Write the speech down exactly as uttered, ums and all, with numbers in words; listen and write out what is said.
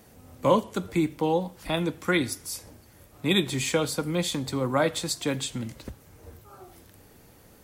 Both the people and the priests needed to show submission to a righteous judgment.